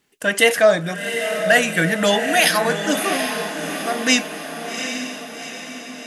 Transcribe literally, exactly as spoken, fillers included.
Thôi chết rồi, đúng. Đây kiểu như đố mẹo ấy, tưởng con bịp.